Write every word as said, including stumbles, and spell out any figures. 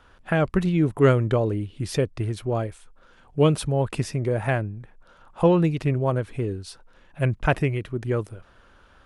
"How pretty you've grown, Dolly," he said to his wife, once more kissing her hand, holding it in one of his, and patting it with the other.